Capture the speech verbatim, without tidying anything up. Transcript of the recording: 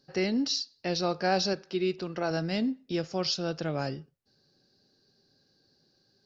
tens és el que has adquirit honradament i a força de treball.